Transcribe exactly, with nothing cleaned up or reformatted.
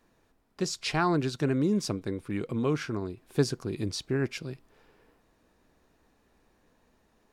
This challenge is going to mean something for you emotionally, physically, and spiritually.